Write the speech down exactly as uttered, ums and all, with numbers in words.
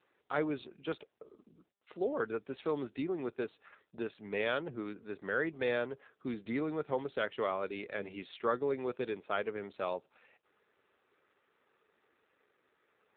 I was just floored that this film is dealing with this this man who this married man who's dealing with homosexuality, and he's struggling with it inside of himself.